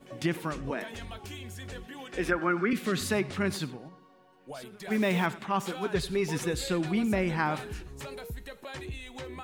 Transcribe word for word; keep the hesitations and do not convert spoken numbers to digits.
different way. Is that when we forsake principle, we may have profit. What this means is that so we may have